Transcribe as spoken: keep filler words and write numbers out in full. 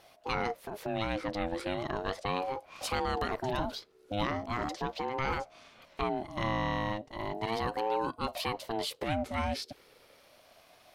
Ja, voor Formule gaat weer beginnen. Oh, wacht even. Shanna Backhouse. Ja, ja, dat klopt inderdaad. En uh, uh, er is ook een nieuwe opzet van de sprintrace.